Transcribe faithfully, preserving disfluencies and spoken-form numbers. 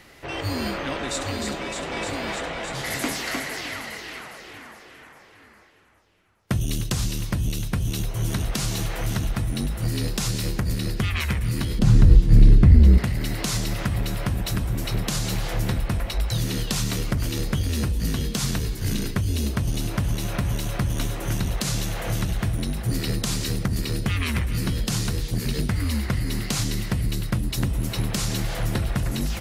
Not this time, this time, this time, this time, this time.